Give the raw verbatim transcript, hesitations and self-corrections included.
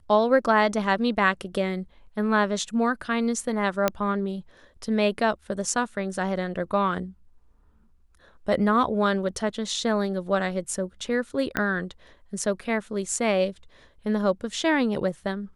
All were glad to have me back again, and lavished more kindness than ever upon me, to make up for the sufferings I had undergone. But not one would touch a shilling of what I had so cheerfully earned and so carefully saved, in the hope of sharing it with them.